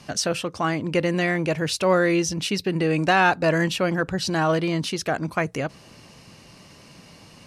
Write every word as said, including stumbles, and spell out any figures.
that social client and get in there and get her stories. And she's been doing that better and showing her personality, and she's gotten quite the up.